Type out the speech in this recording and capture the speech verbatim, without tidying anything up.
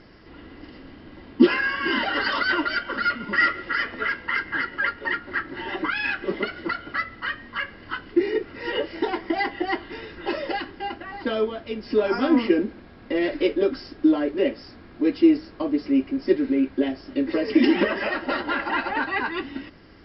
So uh, in slow motion, uh, it looks like this, which is obviously considerably less impressive.